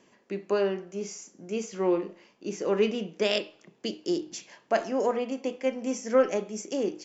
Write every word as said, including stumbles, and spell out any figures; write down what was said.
people this this role is already that peak age but you already taken this role at this age